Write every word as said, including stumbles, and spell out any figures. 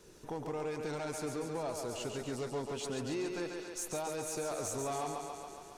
Закон про реінтеграцію Донбасу. Якщо такий закон почне діяти, станеться злам